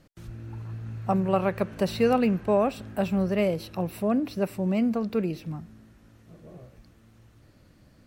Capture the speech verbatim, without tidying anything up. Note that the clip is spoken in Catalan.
Amb la recaptació de l'impost es nodreix el Fons de Foment del Turisme.